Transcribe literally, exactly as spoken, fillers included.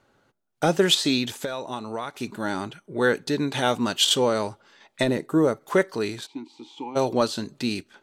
Other seed fell on rocky ground where it didn't have much soil, and it grew up quickly since the soil wasn't deep.